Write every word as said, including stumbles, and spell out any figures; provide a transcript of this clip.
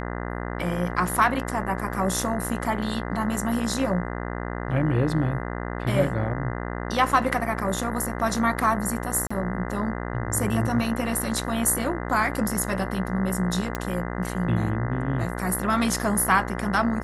É, a fábrica da Cacau Show fica ali na mesma região. É mesmo, é? Que É. legal. E a fábrica da Cacau Show você pode marcar a visitação. Então, seria Hum, também interessante conhecer o parque. Eu não sei se vai dar tempo no mesmo dia, porque, enfim, né? Vai Sim. ficar extremamente cansado, tem que andar muito